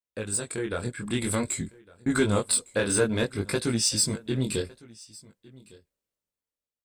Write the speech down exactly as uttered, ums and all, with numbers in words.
elles accueillent la République vaincue. Huguenotes, elles admettent le catholicisme émigré.